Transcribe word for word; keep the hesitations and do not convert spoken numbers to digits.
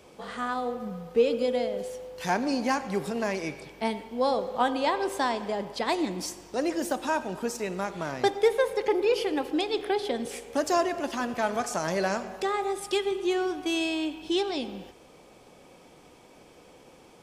How big it is. แถมมียักษ์อยู่ข้างในอีก And whoa, on the other side there are giants. และนี่คือสภาพของคริสเตียนมากมาย But this is the condition of many Christians. พระเจ้าได้ประทานการรักษาให้แล้ว God has given you the healing.